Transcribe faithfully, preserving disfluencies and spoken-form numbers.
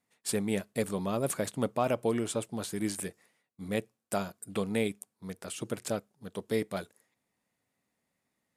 σε μία εβδομάδα. Ευχαριστούμε πάρα πολύ εσάς που μας στηρίζετε με τα donate, με τα super chat, με το PayPal